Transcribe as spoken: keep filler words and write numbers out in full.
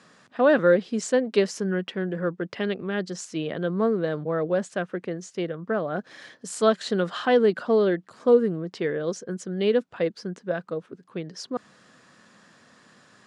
However, he sent gifts in return to Her Britannic Majesty, and among them were a West African state umbrella, a selection of highly colored clothing materials, and some native pipes and tobacco for the Queen to smoke.